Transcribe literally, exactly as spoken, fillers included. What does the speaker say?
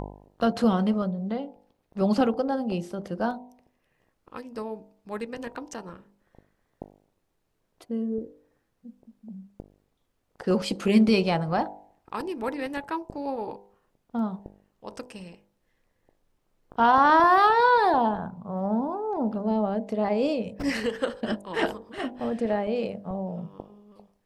나 드 안 해봤는데? 명사로 끝나는 게 있어, 드가? 아니, 너 머리 맨날 감잖아. 드, 그 혹시 브랜드 얘기하는 거야? 아니, 머리 맨날 감고 어. 어떻게 해? 아, 어, 고마워, 드라이. 어, 어, 드라이. 어, 어,